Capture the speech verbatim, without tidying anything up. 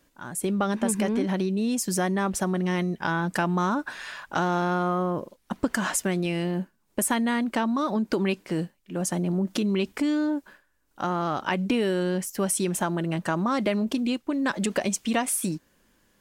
Uh, sembang atas mm-hmm. katil hari ini, Suzana bersama dengan uh, Kama. Uh, apakah sebenarnya pesanan Kama untuk mereka di luar sana? Mungkin mereka uh, ada situasi yang sama dengan Kama dan mungkin dia pun nak juga inspirasi